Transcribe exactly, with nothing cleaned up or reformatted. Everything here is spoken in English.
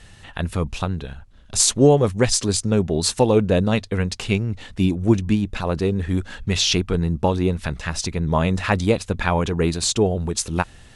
and for plunder. A swarm of restless nobles followed their knight-errant king, the would-be paladin who, misshapen in body and fantastic in mind, had yet the power to raise a storm which the